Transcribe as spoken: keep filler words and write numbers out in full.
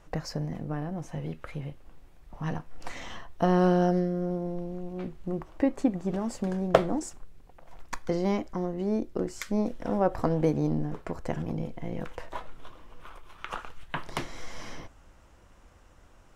personnelle, voilà, dans sa vie privée. Voilà. Euh, donc, petite guidance, mini guidance. J'ai envie aussi, on va prendre Béline pour terminer. Allez hop.